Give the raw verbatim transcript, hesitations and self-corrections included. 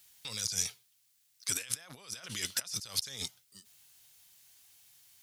on that team. Because if that was, that'd be a, that's a tough team.